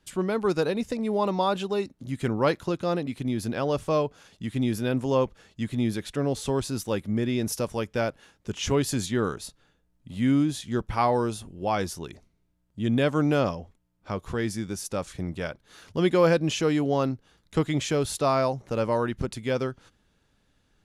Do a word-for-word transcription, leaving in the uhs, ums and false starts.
Just remember that anything you want to modulate, you can right-click on it. You can use an L F O, you can use an envelope, you can use external sources like MIDI and stuff like that. The choice is yours. Use your powers wisely. You never know how crazy this stuff can get. Let me go ahead and show you one cooking show style that I've already put together.